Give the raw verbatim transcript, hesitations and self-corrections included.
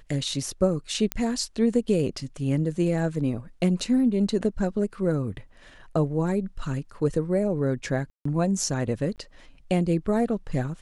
As she spoke, she passed through the gate at the end of the avenue and turned into the public road, a wide pike with a railroad track on one side of it and a bridle path